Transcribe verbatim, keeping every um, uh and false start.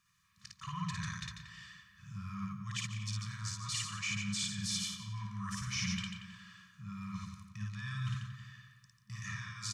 contact, uh, which means it has less friction, it's, it's a little more efficient. Uh, and then it has